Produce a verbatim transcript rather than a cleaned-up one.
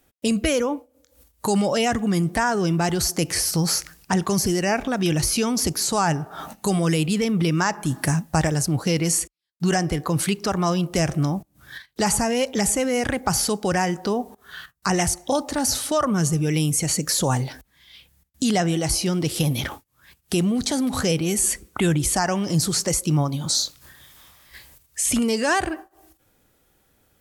Empero, como he argumentado en varios textos, al considerar la violación sexual como la herida emblemática para las mujeres durante el conflicto armado interno, la C B R pasó por alto a las otras formas de violencia sexual y la violación de género, que muchas mujeres priorizaron en sus testimonios. Sin negar